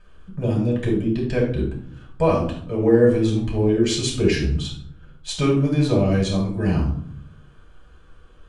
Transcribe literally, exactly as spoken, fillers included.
none that could be detected, but, aware of his employer's suspicions, stood with his eyes on the ground.